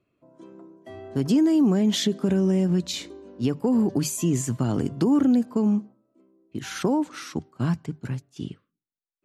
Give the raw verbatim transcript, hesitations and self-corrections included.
Тоді найменший королевич, якого усі звали Дурником, пішов шукати братів.